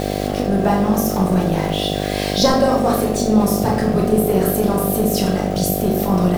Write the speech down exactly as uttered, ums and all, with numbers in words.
que me balance en voyage. J'adore voir cet immense paquebot désert s'élancer sur la piste et fendre la